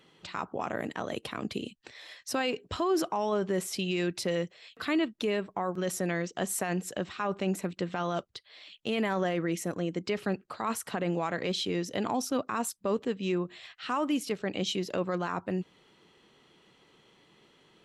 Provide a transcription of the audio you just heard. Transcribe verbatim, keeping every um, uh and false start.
tap water in L A County. So I pose all of this to you to kind of give our listeners a sense of how things have developed in L A recently, the different cross-cutting water issues, and also ask both of you how these different issues overlap and